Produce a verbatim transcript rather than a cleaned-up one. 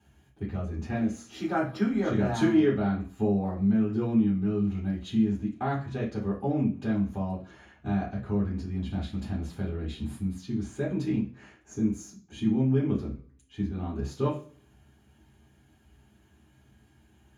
because in tennis she got a two-year she ban. got a two-year ban for Meldonia Mildrenate. She is the architect of her own downfall, uh, according to the International Tennis Federation. Since she was seventeen, since she won Wimbledon, she's been on this stuff.